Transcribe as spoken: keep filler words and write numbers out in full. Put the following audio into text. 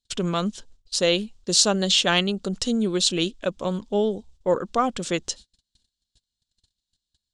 of the month, say the sun is shining continuously upon all or a part of it.